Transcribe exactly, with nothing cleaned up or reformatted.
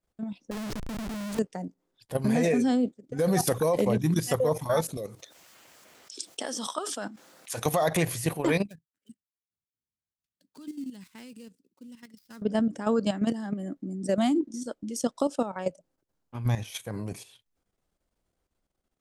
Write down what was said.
محتاجة أشوف المميزات التانية. طب ما الناس هي مثلا ده مش ثقافة، دي مش بتتابع ثقافة أصلا. كثقافة ثقافة أكل فسيخ ورنجة. كل حاجة كل حاجة الشعب ده متعود يعملها من من زمان، دي ث- دي ثقافة وعادة. ماشي كملي.